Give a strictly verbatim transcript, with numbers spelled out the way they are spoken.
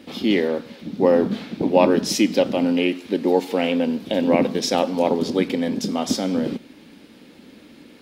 here where the water had seeped up underneath the door frame and, and rotted this out, and water was leaking into my sunroom.